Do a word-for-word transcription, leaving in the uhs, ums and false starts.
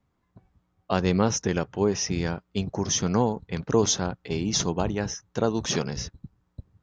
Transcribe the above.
Además de la poesía, incursionó en prosa e hizo varias traducciones.